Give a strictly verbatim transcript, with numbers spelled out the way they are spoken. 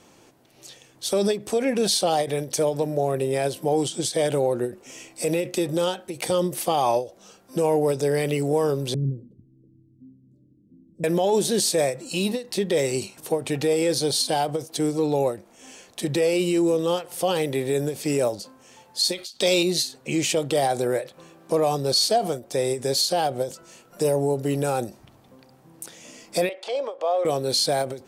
So they put it aside until the morning, as Moses had ordered, and it did not become foul, nor were there any worms in it. And Moses said, "Eat it today, for today is a Sabbath to the Lord. Today you will not find it in the fields. Six days you shall gather it, but on the seventh day, the Sabbath, there will be none." And it came about on the Sabbath